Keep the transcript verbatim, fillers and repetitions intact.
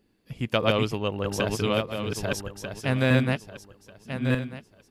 he thought that was a little excessive. That was excessive. And then, and then.